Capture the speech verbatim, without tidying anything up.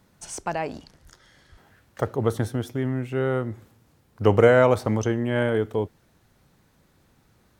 spadají? Tak obecně si myslím, že dobré, ale samozřejmě je to